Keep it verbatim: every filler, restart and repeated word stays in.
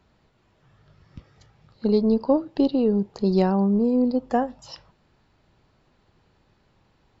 ледниковый период я умею летать